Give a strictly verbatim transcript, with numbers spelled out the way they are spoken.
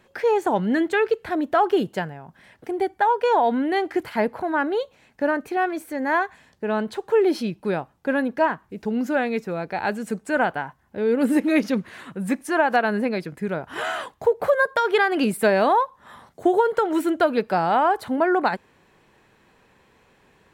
토크에서 없는 쫄깃함이 떡에 있잖아요. 근데 떡에 없는 그 달콤함이 그런 티라미수나 그런 초콜릿이 있고요. 그러니까 이 동서양의 조화가 아주 적절하다. 이런 생각이 좀 적절하다라는 생각이 좀 들어요. 코코넛 떡이라는 게 있어요. 그건 또 무슨 떡일까? 정말로 맛